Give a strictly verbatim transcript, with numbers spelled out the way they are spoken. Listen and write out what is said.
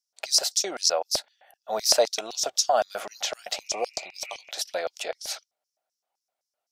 gives us two results, and we've saved a lot of time over interacting directly with block display objects.